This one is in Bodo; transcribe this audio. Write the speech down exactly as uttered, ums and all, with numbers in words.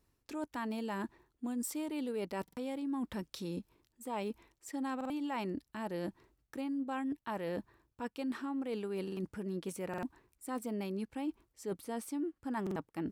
मेट्र' टानेलआ मोनसे रेलवे दाथायारि मावथांखि, जाय सोनाबारि लाइन आरो क्रैनबार्न आरो पाकेनहम रेलवे लाइनफोरनि गेजेराव जाजेन्नायनिफ्राय जोबजासिम फोनांजाबगोन।